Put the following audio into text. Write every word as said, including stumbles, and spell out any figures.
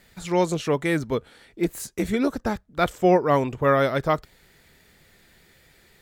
as Rosenstruck is, but it's if you look at that, that fourth round where I, I talked